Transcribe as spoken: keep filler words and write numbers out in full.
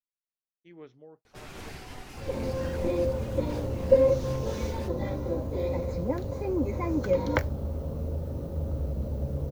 He was more confident.